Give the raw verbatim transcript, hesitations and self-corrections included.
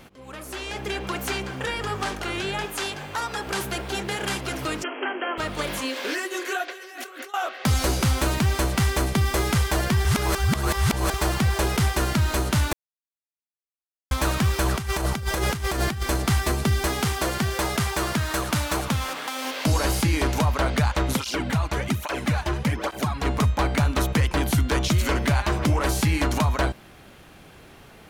У Росії три путі, риби, водка і ай ті, а ми просто кібери, кінкують, нам давай платі. Ленінград, Клаб! У Росії два врага, зажигалка и фольга. Это вам не пропаганда с пятницы до четверга. У России два врага.